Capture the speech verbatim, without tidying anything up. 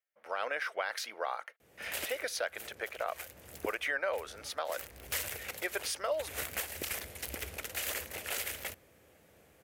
brownish, waxy rock. Take a second to pick it up. Put it to your nose and smell it. If it smells...